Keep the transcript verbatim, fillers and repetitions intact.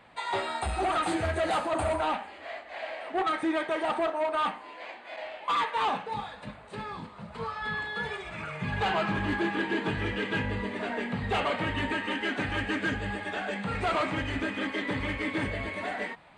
Un accidente ya forma una. Un accidente ya forma una. ¡Manda!